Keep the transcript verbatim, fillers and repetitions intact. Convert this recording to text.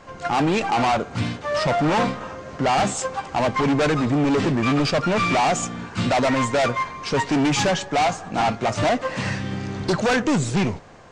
আমি আমার স্বপ্ন প্লাস আমার পরিবারের বিভিন্ন লোকের বিভিন্ন স্বপ্ন প্লাস দাদা মেজদার স্বস্তির নিঃশ্বাস প্লাস না প্লাস নয় ইকুয়াল টু জিরো।